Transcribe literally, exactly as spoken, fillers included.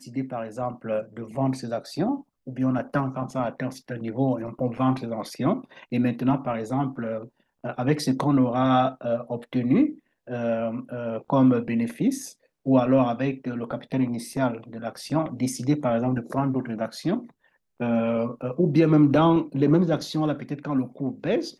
décidé, par exemple, de vendre ses actions, ou bien on attend quand ça atteint un certain niveau et on peut vendre ses actions. Et maintenant, par exemple, euh, avec ce qu'on aura euh, obtenu euh, euh, comme bénéfice, ou alors avec le capital initial de l'action, décider, par exemple, de prendre d'autres actions, euh, euh, ou bien même dans les mêmes actions, là, peut-être quand le cours baisse,